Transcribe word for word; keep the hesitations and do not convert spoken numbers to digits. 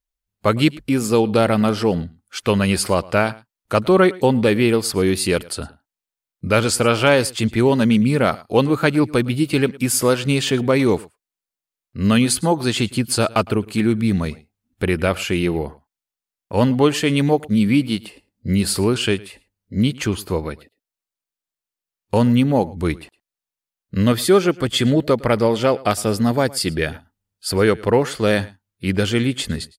Погиб из-за удара ножом, что нанесла та, которой он доверил свое сердце. Даже сражаясь с чемпионами мира, он выходил победителем из сложнейших боев, но не смог защититься от руки любимой, предавшей его. Он больше не мог ни видеть, ни слышать, ни чувствовать. Он не мог быть. Но все же почему-то продолжал осознавать себя, свое прошлое и даже личность.